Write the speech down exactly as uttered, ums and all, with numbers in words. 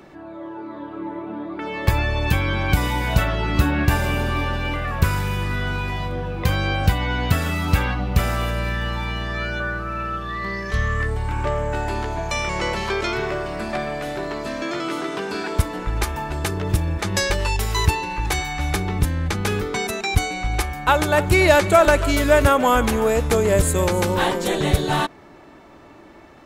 Allah ki atola ki le na mwami weto yeso.